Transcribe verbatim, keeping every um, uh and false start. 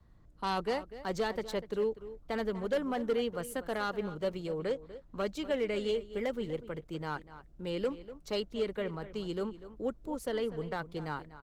ஆக அஜாதசத்ரு தனது முதல் மந்திரி வஸ்ஸகராவின் உதவியோடு வஜ்ஜிகளிடையே பிளவு ஏற்படுத்தினார். மேலும் சைத்தியர்கள் மத்தியிலும் உட்பூசலை உண்டாக்கினார்.